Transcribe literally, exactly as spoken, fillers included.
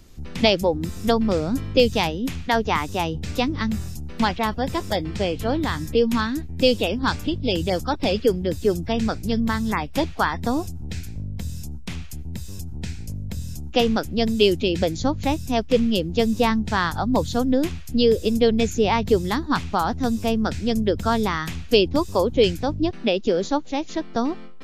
đầy bụng, nôn mửa, tiêu chảy, đau dạ dày, chán ăn. Ngoài ra với các bệnh về rối loạn tiêu hóa, tiêu chảy hoặc kiết lỵ đều có thể dùng được dùng cây mật nhân mang lại kết quả tốt. Cây mật nhân điều trị bệnh sốt rét theo kinh nghiệm dân gian và ở một số nước như Indonesia dùng lá hoặc vỏ thân cây mật nhân được coi là vị thuốc cổ truyền tốt nhất để chữa sốt rét rất tốt.